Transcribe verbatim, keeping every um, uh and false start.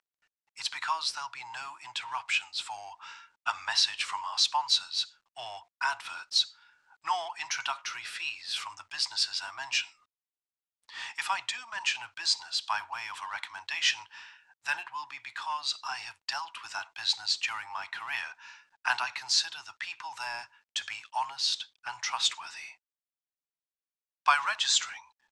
It's because there'll be no interruptions for a message from our sponsors or adverts, nor introductory fees from the businesses I mention. If I do mention a business by way of a recommendation, then it will be because I have dealt with that business during my career, and I consider the people there to be honest and trustworthy. By registering,